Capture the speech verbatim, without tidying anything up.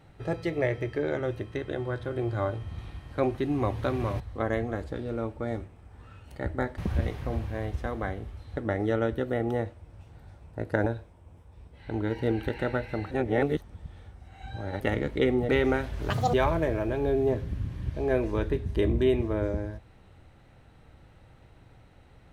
Thắc chức này thì cứ alo trực tiếp em qua số điện thoại không chín một tám một và đây là số Zalo của em các bác hai không hai sáu bảy. Các bạn Zalo giúp em nha. Để cần đó em gửi thêm cho các bác tham khảo nhãn ít và chạy rất êm nha. Đêm á gió này là nó ngưng nha, nó ngưng vừa tiết kiệm pin vừa